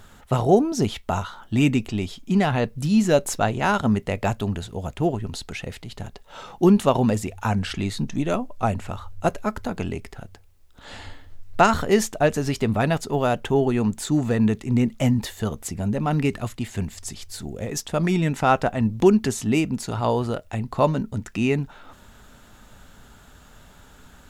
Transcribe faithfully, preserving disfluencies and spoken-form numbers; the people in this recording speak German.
Warum sich Bach lediglich innerhalb dieser zwei Jahre mit der Gattung des Oratoriums beschäftigt hat und warum er sie anschließend wieder einfach ad acta gelegt hat. Bach ist, als er sich dem Weihnachtsoratorium zuwendet, in den Endvierzigern. Der Mann geht auf die fünfzig zu. Er ist Familienvater, ein buntes Leben zu Hause, ein Kommen und Gehen.